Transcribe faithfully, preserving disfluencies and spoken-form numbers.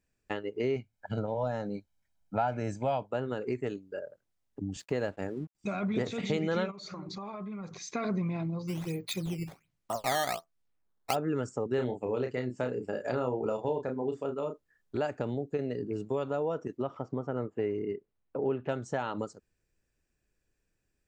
يعني ايه اللي هو يعني بعد اسبوع عقبال ما لقيت ال- المشكله، فاهمني؟ ده قبل يعني في تشات جي حين بي ان تي انا اصلا صح، قبل ما تستخدم يعني قصدي تشات جي بي تي. اه قبل ما استخدمه، فبقول لك يعني الفرق. فانا لو لو هو كان موجود في الوقت دوت، لا كان ممكن الاسبوع دوت يتلخص مثلا في اقول كام ساعه مثلا.